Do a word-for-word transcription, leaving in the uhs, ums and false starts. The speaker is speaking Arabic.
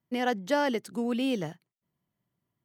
رجال تقولي له